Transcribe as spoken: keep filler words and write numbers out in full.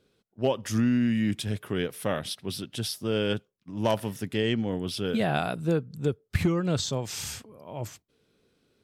what drew you to Hickory at first? Was it just the love of the game, or was it? Yeah, the the pureness of of